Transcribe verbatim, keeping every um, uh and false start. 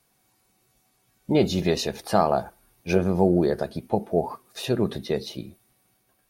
Nie dziwię się wcale, że wywołuje taki popłoch wśród dzieci